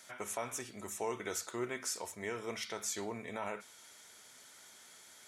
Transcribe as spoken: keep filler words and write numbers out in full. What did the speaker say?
befand sich im Gefolge des Königs auf mehreren Stationen innerhalb